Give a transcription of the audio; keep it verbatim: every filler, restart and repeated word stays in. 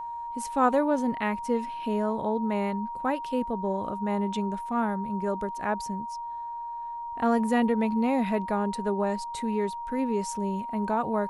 His father was an active, hale old man, quite capable of managing the farm in Gilbert's absence. Alexander McNair had gone to the West two years previously and got work